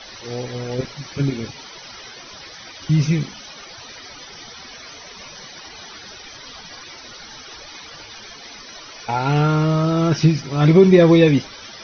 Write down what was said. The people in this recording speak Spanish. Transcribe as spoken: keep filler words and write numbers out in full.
o es peligroso. Y si ah, sí, algún día voy a visitar.